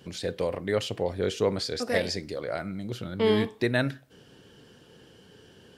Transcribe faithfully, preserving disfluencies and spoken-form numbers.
siellä Tordiossa Pohjois-Suomessa ja sitten okay. Helsinki oli aina niin kuin sellainen mm. myyttinen.